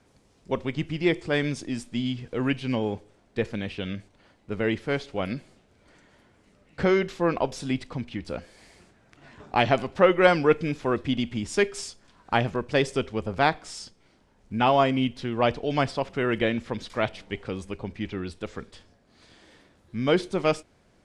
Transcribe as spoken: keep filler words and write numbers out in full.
What Wikipedia claims is the original definition, the very first one. Code for an obsolete computer. I have a program written for a P D P six. I have replaced it with a VAX. Now I need to write all my software again from scratch because the computer is different. Most of us